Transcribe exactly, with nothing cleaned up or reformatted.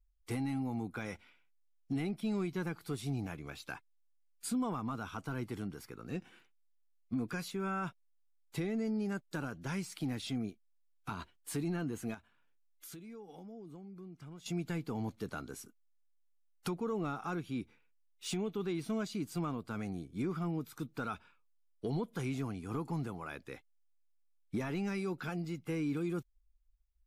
定年を迎え、年金をいただく年になりました。妻はまだ働いてるんですけどね。昔は、定年になったら大好きな趣味、あ、釣りなんですが、釣りを思う存分楽しみたいと思ってたんです。ところがある日、仕事で忙しい妻のために夕飯を作ったら、思った以上に喜んでもらえて、やりがいを感じていろいろ